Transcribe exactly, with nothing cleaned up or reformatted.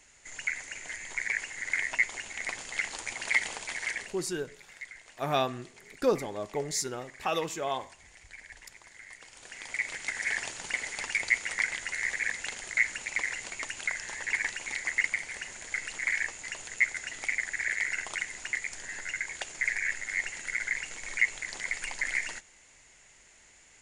或是嗯各种的公式呢，它都需要